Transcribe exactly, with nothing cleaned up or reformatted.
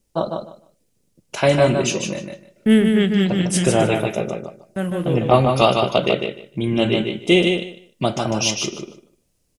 大変なんでしょうね。うんうんうん多分作られ方が。なるほど。で、バンカーとかでみんなでいて、まあ楽しく